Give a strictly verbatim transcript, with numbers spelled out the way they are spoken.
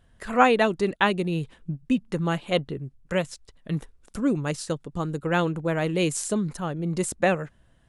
cried out in agony, beat my head and breast, and threw myself upon the ground, where I lay some time in despair.